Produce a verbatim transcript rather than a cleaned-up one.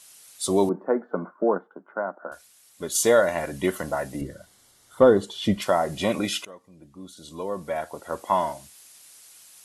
so it would take some force to trap her. But Sarah had a different idea. First, she tried gently stroking the goose's lower back with her palm.